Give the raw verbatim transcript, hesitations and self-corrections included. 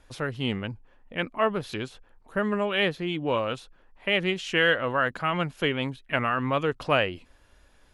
are human, and Arbaces, criminal as he was, had his share of our common feelings and our mother clay.